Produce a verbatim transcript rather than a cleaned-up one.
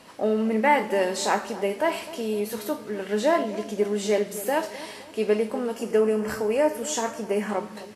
ومن بعد الشعر كيبدا يطيح كي سورتو الرجال اللي كيديروا الجل بزاف كيبان لكم ما كيبداو لهم الخويات والشعر كيبدا يهرب.